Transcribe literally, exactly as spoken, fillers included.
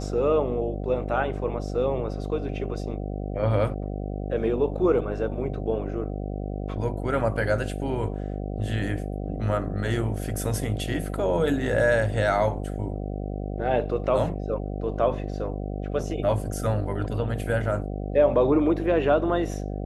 informação ou plantar informação, essas coisas do tipo assim. Aham. É meio loucura, mas é muito bom, juro. Loucura, uma pegada tipo de uma meio ficção científica ou ele é real, tipo, Ah, é total não? ficção, total ficção. Tipo assim, Não, ficção, um bagulho totalmente viajado. é um bagulho muito viajado, mas